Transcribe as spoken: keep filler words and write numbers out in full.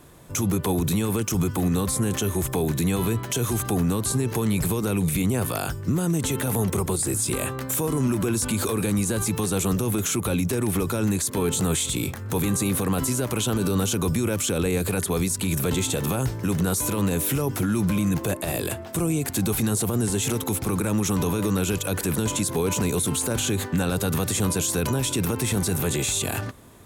Czuby południowe, Czuby północne, Czechów południowy, Czechów północny, Ponik Woda lub Wieniawa. Mamy ciekawą propozycję. Forum Lubelskich Organizacji Pozarządowych szuka liderów lokalnych społeczności. Po więcej informacji zapraszamy do naszego biura przy Alejach Racławickich dwadzieścia dwa lub na stronę flop lublin kropka p l. Projekt dofinansowany ze środków Programu Rządowego na rzecz Aktywności Społecznej Osób Starszych na lata dwa tysiące czternaście do dwa tysiące dwudziestego.